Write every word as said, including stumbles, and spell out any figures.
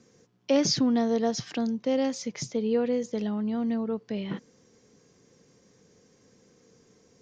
Es una de las fronteras exteriores de la Unión Europea.